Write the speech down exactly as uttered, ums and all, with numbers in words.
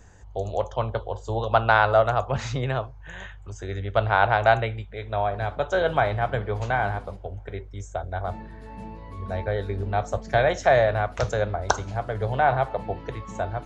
ผมอดทนกับอดสู้กับมันนานแล้วนะครับวันนี้นะครับรู้สึกจะมีปัญหาทางด้านเทคนิคเล็กน้อยนะครับก็เจอกันใหม่นะครับในวิดีโอข้างหน้านะครับกับผมกฤษ ดิสันนะครับมีอะไรก็อย่าลืมนะครับ ซับสไครบ์ และแชร์นะครับก็เจอกันใหม่จริงครับในวิดีโอข้างหน้าครับกับผมกฤษ ดิสันครับ